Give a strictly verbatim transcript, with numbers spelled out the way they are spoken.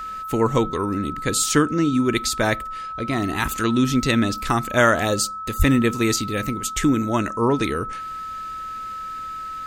for Hoagler-Rooney, because certainly you would expect, again, after losing to him as conf- or as definitively as he did, I think it was two and one earlier,